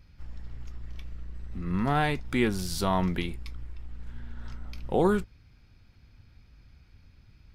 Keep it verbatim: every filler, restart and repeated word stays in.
Might be a zombie. Or